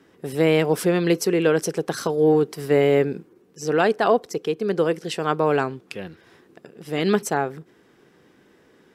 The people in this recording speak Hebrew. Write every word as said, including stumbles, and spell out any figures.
ורופאים המליצו לי לא לצאת לתחרות, וזו לא הייתה אופציה, כי הייתי מדורגת ראשונה בעולם. כן. ואין מצב.